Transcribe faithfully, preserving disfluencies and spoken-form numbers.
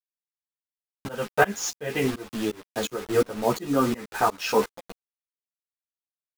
The bank spending review has revealed a multi-million pound shortfall.